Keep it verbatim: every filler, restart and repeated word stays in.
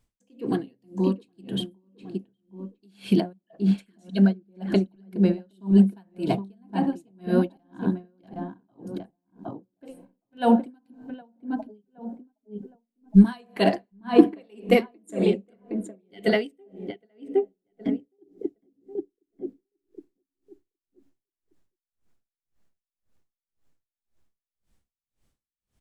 Es que yo, bueno, yo tengo chiquitos, chiquitos, y la verdad, y casi la mayoría de las películas que me veo son infantiles. Aquí en la casa sí me veo ya, ya, ya, pero la última, que- la última, que vi, la última, que vi, la última. Minecraft, Minecraft, leíste el pensamiento, pensamiento. ¿Ya te la viste? ¿Ya te la viste? ¿Ya te la viste?